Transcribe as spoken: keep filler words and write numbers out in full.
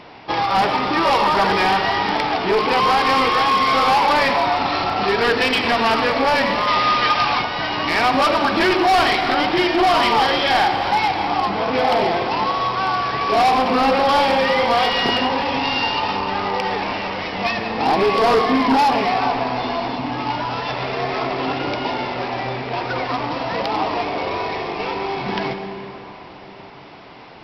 I see two of them coming down. You'll step right down the ground, you go that way. The other thing you come out this way. And I'm looking for two twenty. Through two twenty, where you at? Okay. Dolphins run away. I need to go to two twenty.